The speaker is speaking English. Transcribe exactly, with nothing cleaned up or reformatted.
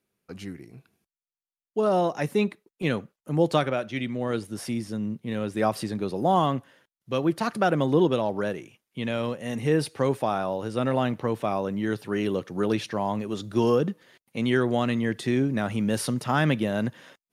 Jeudy? Well, I think, you know, and we'll talk about Jeudy more as the season, you know, as the offseason goes along, but we've talked about him a little bit already, you know, and his profile, his underlying profile in year three looked really strong. It was good in year one and year two. Now he missed some time again,